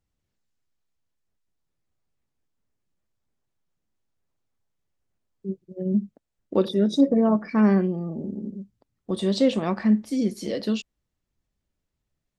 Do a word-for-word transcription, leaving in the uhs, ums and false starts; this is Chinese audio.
嗯，我觉得这个要看，我觉得这种要看季节，就是。